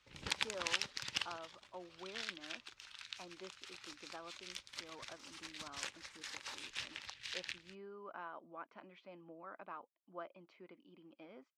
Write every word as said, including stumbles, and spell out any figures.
skill of awareness, and this is the developing skill of eating well intuitive food. And if you uh, want to understand more about what intuitive eating is,